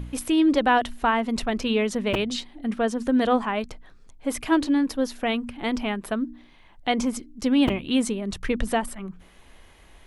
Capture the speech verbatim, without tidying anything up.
He seemed about five and twenty years of age, and was of the middle height. His countenance was frank and handsome, and his demeanour easy and prepossessing.